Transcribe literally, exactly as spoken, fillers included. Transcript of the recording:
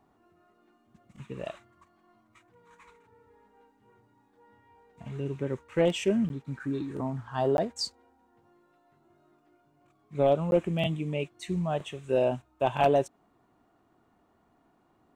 Look at that. A little bit of pressure, and you can create your own highlights. Though I don't recommend you make too much of the, the highlights.